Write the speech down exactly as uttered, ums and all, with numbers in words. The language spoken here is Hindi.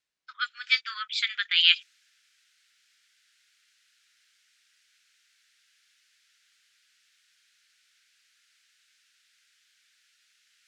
तो अब मुझे दो ऑप्शन बताइए।